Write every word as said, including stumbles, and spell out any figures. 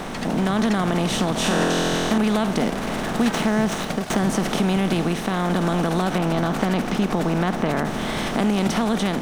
non-denominational church, and we loved it. We cherished the sense of community we found among the loving and authentic people we met there, and the intelligent